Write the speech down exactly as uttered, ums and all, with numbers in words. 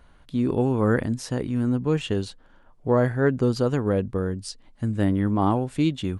you over and set you in the bushes, where I heard those other red birds, and then your ma will feed you."